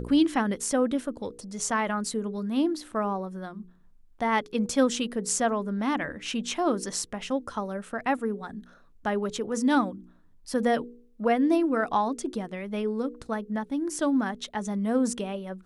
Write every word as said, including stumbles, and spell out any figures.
Queen found it so difficult to decide on suitable names for all of them that, until she could settle the matter, she chose a special color for everyone, by which it was known, so that when they were all together they looked like nothing so much as a nosegay of